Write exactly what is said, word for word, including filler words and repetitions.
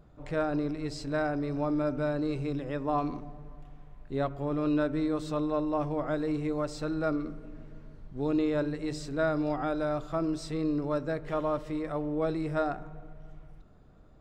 أركان الإسلام ومبانيه العظام. يقول النبي صلى الله عليه وسلم: بني الإسلام على خمس، وذكر في أولها